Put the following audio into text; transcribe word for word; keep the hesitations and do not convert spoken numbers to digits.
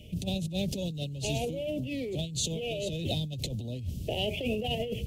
path back on then, Missus F- I will do. Try and sort yes. this out amicably. I think that is